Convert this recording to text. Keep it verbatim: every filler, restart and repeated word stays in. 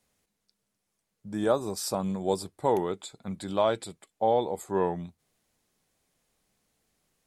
The other son was a poet and delighted all of Rome.